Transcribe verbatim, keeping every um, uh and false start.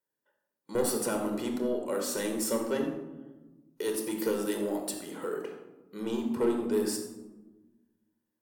Most of the time when people are saying something, it's because they want to be heard. Me putting this